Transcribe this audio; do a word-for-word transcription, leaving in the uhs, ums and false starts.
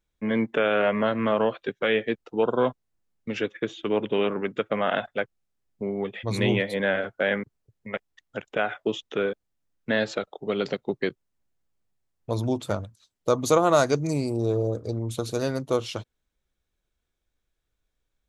إن أنت مهما روحت في أي حتة بره مش هتحس برضه غير بالدفى مع أهلك، والحنية مظبوط. هنا، فاهم؟ إنك مرتاح وسط ناسك وبلدك وكده. مظبوط فعلا. طب بصراحة أنا عجبني آه، المسلسلين اللي أنت رشحتهم.